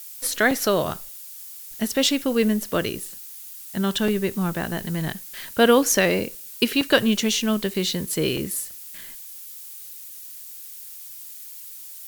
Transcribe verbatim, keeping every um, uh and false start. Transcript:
stressor, especially for women's bodies. And I'll tell you a bit more about that in a minute. But also, if you've got nutritional deficiencies,